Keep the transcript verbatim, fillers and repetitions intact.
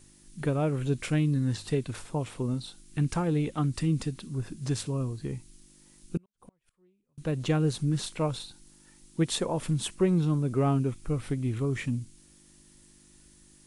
got out of the train in a state of thoughtfulness, entirely untainted with disloyalty, but not quite free of that jealous mistrust which so often springs on the ground of perfect devotion.